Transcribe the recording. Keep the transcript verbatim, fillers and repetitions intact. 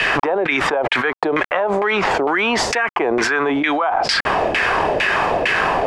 identity theft victim every three seconds in the U S